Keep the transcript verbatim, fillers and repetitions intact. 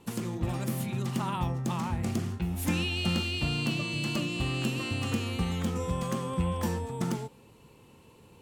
If you wanna feel how I feel, oh.